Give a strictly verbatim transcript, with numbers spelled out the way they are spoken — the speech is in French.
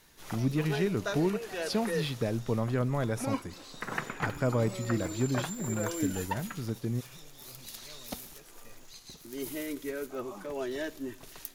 Vous dirigez le pôle Sciences digitales pour l'environnement et la santé. Après avoir étudié la biologie à l'Université de Lausanne, vous obtenez